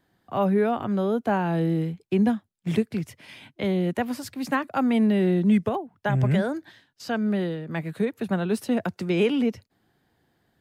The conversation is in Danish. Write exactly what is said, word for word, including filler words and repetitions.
at høre om noget, der øh, ender lykkeligt. Øh, derfor så skal vi snakke om en øh, ny bog, der er mm-hmm. på gaden, som øh, man kan købe, hvis man har lyst til at dvæle lidt